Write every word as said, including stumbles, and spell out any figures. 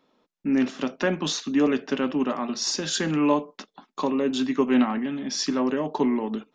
Nel frattempo studiò letteratura al Schneekloth's College di Copenaghen e si laureò con lode.